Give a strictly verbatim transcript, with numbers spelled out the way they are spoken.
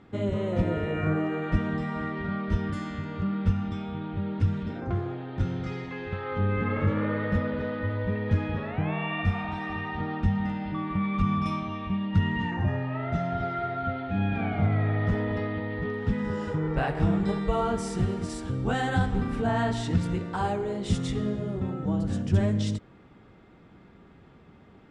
Back on the buses, went up in flashes, the Irish tune was drenched